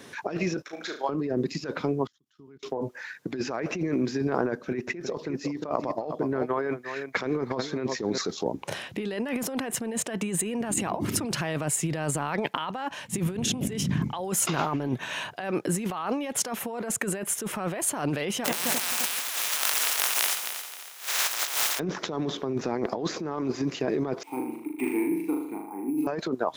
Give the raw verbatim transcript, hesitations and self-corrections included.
All diese Punkte wollen wir ja mit dieser Krankenhausstrukturreform beseitigen im Sinne einer Qualitätsoffensive, aber auch in der neuen Krankenhausfinanzierungsreform. Die Ländergesundheitsminister, die sehen das ja auch zum Teil, was Sie da sagen, aber sie wünschen sich Ausnahmen. Ähm, Sie warnen jetzt davor, das Gesetz zu verwässern. Welche? Ganz klar muss man sagen, Ausnahmen sind ja immer begrenzt auf der einen Seite und auf